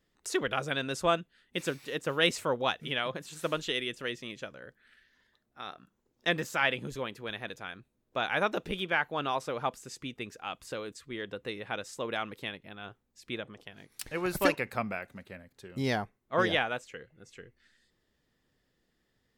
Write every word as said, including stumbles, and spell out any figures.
Super doesn't in this one. It's a it's a race for what, you know? It's just a bunch of idiots racing each other, um, and deciding who's going to win ahead of time. But I thought the piggyback one also helps to speed things up, so it's weird that they had a slow down mechanic and a speed up mechanic. It was like a comeback mechanic too. Yeah. Or yeah, yeah that's true. That's true.